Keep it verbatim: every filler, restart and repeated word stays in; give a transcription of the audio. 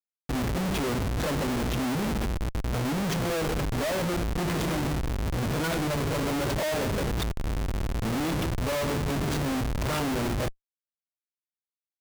future something that's unique, unusual, relevant, interesting, and tonight we have a program that's all of it. Unique, relevant, interesting, timely,